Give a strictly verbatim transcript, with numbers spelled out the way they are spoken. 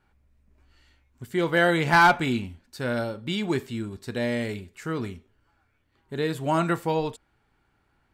We feel very happy to be with you today, truly. It is wonderful